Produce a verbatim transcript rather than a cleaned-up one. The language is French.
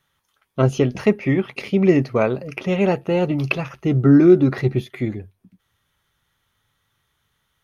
Un ciel très pur, criblé d'étoiles, éclairait la terre d'une clarté bleue de crépuscule.